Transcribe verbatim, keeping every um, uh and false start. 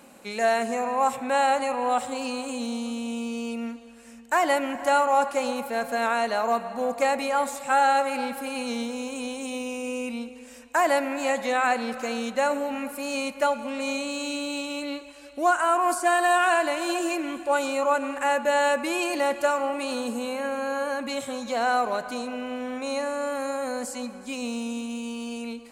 بسم الله الرحمن الرحيم ألم تر كيف فعل ربك بأصحاب الفيل ألم يجعل كيدهم في تضليل وأرسل عليهم طيرا أبابيل ترميهم بحجارة من سجيل